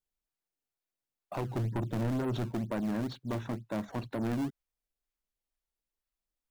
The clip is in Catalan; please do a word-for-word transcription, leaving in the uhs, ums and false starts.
El comportament dels acompanyants va afectar fortament